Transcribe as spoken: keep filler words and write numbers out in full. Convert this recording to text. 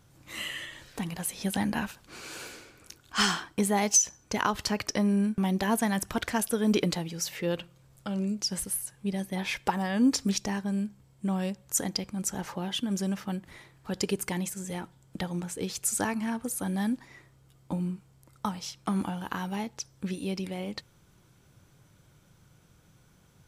Danke, dass ich hier sein darf. Ah, ihr seid der Auftakt in mein Dasein als Podcasterin, die Interviews führt. Und das ist wieder sehr spannend, mich darin neu zu entdecken und zu erforschen. Im Sinne von, heute geht es gar nicht so sehr darum, was ich zu sagen habe, sondern um euch, um eure Arbeit, wie ihr die Welt